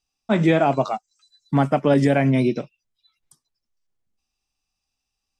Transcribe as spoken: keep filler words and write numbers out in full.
Ajar apa Kak? Mata pelajarannya gitu.